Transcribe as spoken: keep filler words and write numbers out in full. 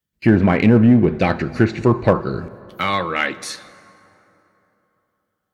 Here's my interview with Doctor Christopher Parker. All right.